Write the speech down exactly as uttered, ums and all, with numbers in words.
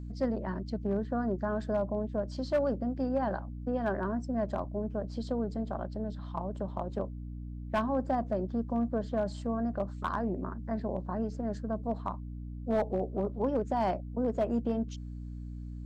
这里啊，就比如说你刚刚说到工作，其实我已经毕业了，毕业了，然后现在找工作，其实我已经找了真的是好久好久。然后在本地工作是要说那个法语嘛，但是我法语现在说的不好，我我我我有在我有在一边